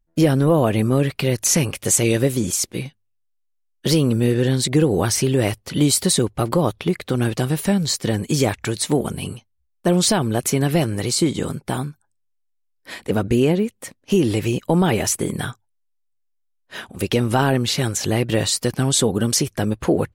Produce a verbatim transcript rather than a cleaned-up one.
Januarimörkret sänkte sig över Visby. Ringmurens gråa silhuett lystes upp av gatlyktorna utanför fönstren i Gertruds våning, där hon samlat sina vänner i syjuntan. Det var Berit, Hillevi och Maja-Stina. Hon fick en varm känsla i bröstet när hon såg dem sitta med Port